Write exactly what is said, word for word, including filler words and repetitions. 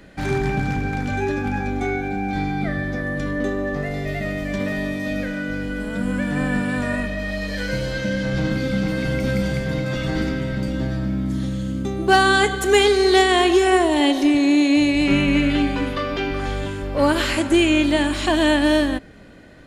بات من ليالي وحدي لحالي